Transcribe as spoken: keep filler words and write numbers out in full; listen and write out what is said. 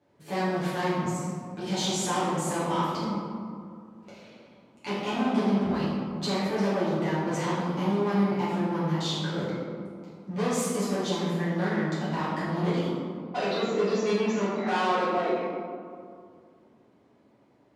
family friends, because she saw them so often. At any given point, Jennifer Lolita was helping anyone and everyone that she could. This is what Jennifer learned about community. It just, it just made me so proud of, like,